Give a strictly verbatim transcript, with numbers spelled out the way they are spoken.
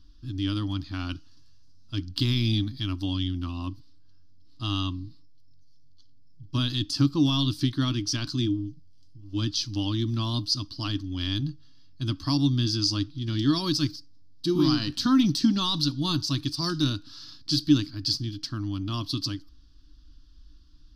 and the other one had a gain and a volume knob. Um, but it took a while to figure out exactly which volume knobs applied when. And the problem is, is like, you know, you're always like doing, right. turning two knobs at once. Like it's hard to just be like, I just need to turn one knob. So it's like,